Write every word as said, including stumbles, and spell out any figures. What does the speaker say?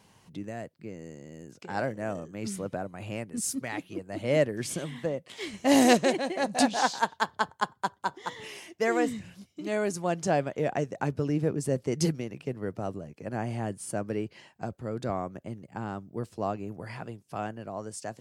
do that because I don't know, it may slip out of my hand and smack you in the head or something. there was there was one time I I believe it was at the Dominican Republic, and I had somebody a pro dom, and um, we're flogging, we're having fun and all this stuff.